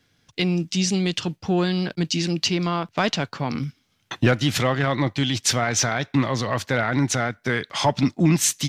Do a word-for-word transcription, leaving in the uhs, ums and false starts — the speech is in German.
in diesen Metropolen mit diesem Thema weiterkommen? Ja, die Frage hat natürlich zwei Seiten. Also auf der einen Seite haben uns die